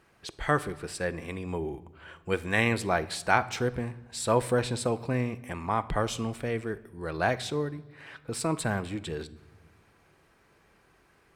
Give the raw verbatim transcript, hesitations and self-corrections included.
It's perfect for setting any mood. With names like Stop Tripping, So Fresh and So Clean, and my personal favorite, Relax Shorty, because sometimes you just